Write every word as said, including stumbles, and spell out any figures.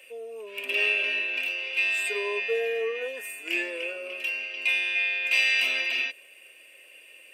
Strawberry field.